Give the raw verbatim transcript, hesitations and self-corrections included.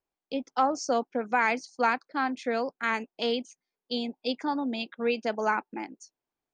It also provides flood control and aids in economic redevelopment.